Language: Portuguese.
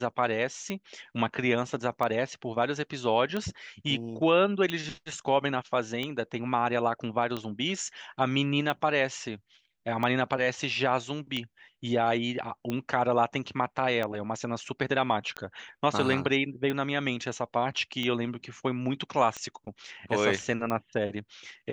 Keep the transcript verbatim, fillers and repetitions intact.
desaparece, uma criança desaparece por vários episódios, e Sim. quando eles descobrem na fazenda, tem uma área lá com vários zumbis, a menina aparece. É, A menina aparece já zumbi. E aí a- um cara lá tem que matar ela. É uma cena super dramática. Nossa, eu Aham. lembrei, veio na minha mente essa parte que eu lembro que foi muito clássico, essa Foi. cena na série.